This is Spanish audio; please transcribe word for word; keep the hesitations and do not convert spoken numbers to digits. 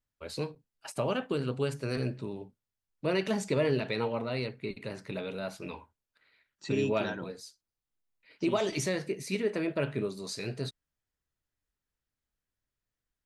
Eso, hasta ahora pues lo puedes tener en tu... Bueno, hay clases que valen la pena guardar y hay clases que la verdad no. Pero Sí, igual, claro. pues. Sí, Igual, y sí. sabes qué, sirve también para que los docentes